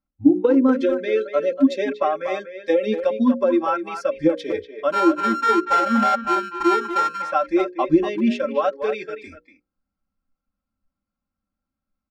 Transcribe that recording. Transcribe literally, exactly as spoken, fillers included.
મુંબઈમાં જન્મેલ અને ઉછેર પામેલ તેણી કપૂર પરિવારની સભ્ય છે અને ઓગણીસો એકાણુંમાં પ્રેમ સાથે અભિનયની શરૂઆત કરી હતી.